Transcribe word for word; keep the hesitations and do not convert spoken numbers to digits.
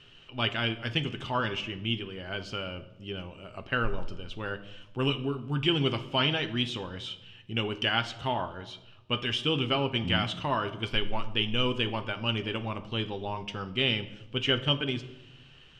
like I, I think of the car industry immediately as a, you know, a, a parallel to this, where we're, we're we're dealing with a finite resource, you know, with gas cars, but they're still developing gas cars because they want they know they want that money. They don't want to play the long-term game. But you have companies